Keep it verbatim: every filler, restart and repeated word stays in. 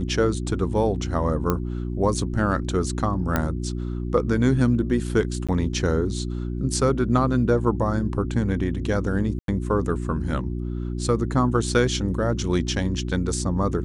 he chose to divulge, however, was apparent to his comrades, but they knew him to be fixed when he chose, and so did not endeavor by importunity to gather anything further from him. So the conversation gradually changed into some other